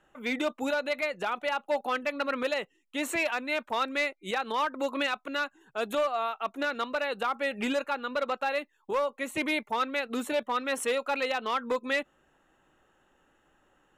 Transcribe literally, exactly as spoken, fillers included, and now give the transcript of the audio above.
Video पूरा देखें, जहां पे आपको कांटेक्ट नंबर मिले किसी अन्य फोन में या नोटबुक में अपना जो अपना नंबर है, जहां पे डीलर का नंबर बता रहे वो किसी भी फोन में दूसरे फोन में सेव कर ले या नोटबुक में।